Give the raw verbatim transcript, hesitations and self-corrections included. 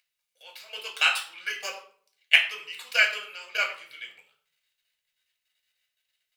কথা মতো কাজ করলেই ভালো, একদম নিখুঁত আয়তনে না হলে আমি কিন্তু নেব না।